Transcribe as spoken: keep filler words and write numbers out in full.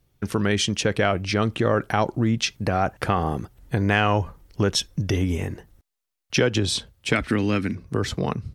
information, check out junkyard outreach dot com. And now let's dig in. Judges chapter eleven, verse one.